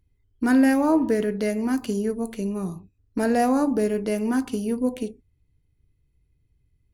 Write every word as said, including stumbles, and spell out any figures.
Malewa obedo dek ma kiyubo ki ngo? Malewa obedo dek ma kiyubo ki